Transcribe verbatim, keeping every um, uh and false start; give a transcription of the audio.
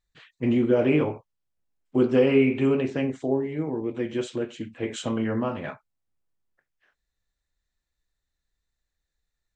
and you got ill, would they do anything for you, or would they just let you take some of your money out?